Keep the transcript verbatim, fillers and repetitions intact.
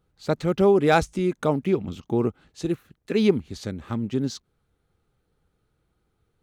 ستَہٲٹھو ریاستی کاونٹیو منٛزٕ کوٚر صرف ترٛیٚیِم حصن ہم جنس